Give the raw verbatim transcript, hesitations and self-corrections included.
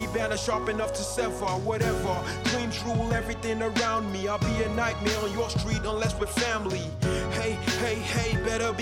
Banner sharp enough to sever, whatever. Dreams rule everything around me. I'll be a nightmare on your street unless we're family. Hey, hey, hey, better be